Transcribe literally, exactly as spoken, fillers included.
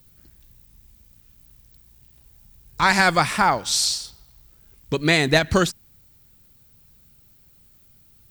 I have a house, but man, that person